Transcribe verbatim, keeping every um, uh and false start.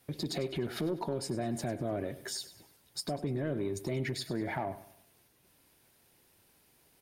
You have to take your full course of antibiotics. Stopping early is dangerous for your health.